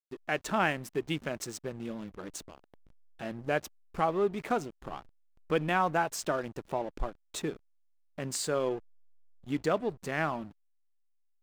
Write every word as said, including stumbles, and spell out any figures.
at times, the defense has been the only bright spot. And that's probably because of Prime. But now that's starting to fall apart too. And so you double down